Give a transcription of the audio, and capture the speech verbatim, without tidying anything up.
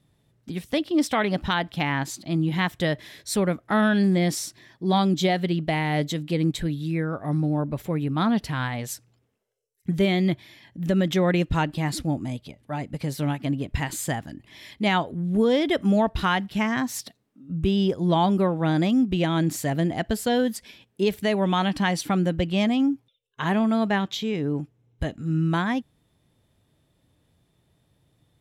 you're thinking of starting a podcast and you have to sort of earn this longevity badge of getting to a year or more before you monetize, then the majority of podcasts won't make it, right? Because they're not going to get past seven. Now, would more podcasts be longer running beyond seven episodes if they were monetized from the beginning? I don't know about you, but my